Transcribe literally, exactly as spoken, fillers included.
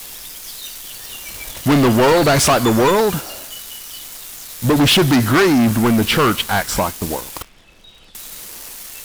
when the world acts like the world, but we should be grieved when the church acts like the world.